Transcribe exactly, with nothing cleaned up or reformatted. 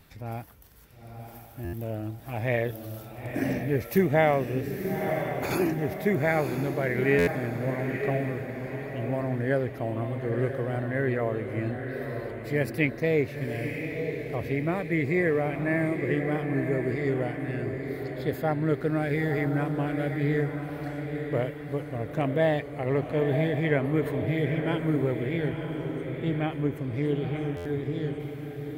That. And uh, I had, there's two houses, there's two houses nobody lives in, one on the corner and one on the other corner. I'm going to go look around in their yard again, just in case, you know, because he might be here right now, but he might move over here right now. So if I'm looking right here, he not, might not be here, but, but when I come back, I look over here, he doesn't move from here, he might move over here. He might move from here to here to here.